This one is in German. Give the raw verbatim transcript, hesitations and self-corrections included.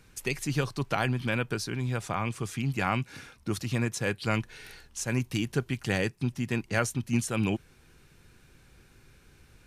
Das deckt sich auch total mit meiner persönlichen Erfahrung. Vor vielen Jahren durfte ich eine Zeit lang Sanitäter begleiten, die den ersten Dienst am Not